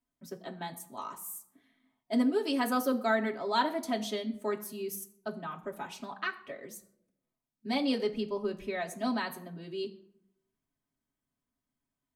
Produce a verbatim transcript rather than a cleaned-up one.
with immense loss. And the movie has also garnered a lot of attention for its use of non-professional actors. Many of the people who appear as nomads in the movie